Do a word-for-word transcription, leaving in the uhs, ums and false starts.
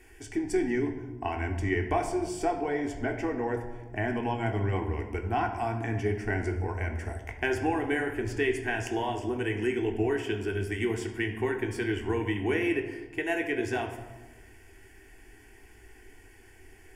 Continue on M T A buses, subways, Metro North, and the Long Island Railroad, but not on N J Transit or Amtrak. As more American states pass laws limiting legal abortions, and as the U S Supreme Court considers Roe v. Wade, Connecticut is out